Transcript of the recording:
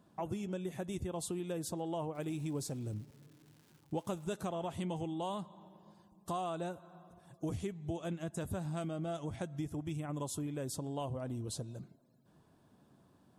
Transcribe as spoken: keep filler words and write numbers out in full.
عظيما لحديث رسول الله صلى الله عليه وسلم. وقد ذكر رحمه الله قال: أحب أن أتفهم ما أحدث به عن رسول الله صلى الله عليه وسلم.